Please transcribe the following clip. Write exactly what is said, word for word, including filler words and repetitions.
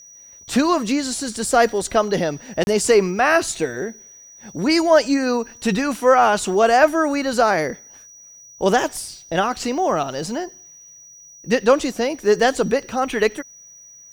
Two of Jesus' disciples come to him and they say, Master, we want you to do for us whatever we desire. Well, that's an oxymoron, isn't it? D- don't you think that that's a bit contradictory?